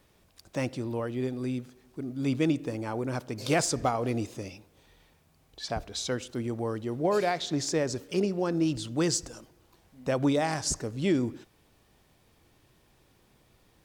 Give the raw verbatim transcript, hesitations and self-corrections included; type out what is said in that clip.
Thank you, Lord. You didn't leave, wouldn't leave anything out. We don't have to guess about anything. Just have to search through your word. Your word actually says if anyone needs wisdom, that we ask of you.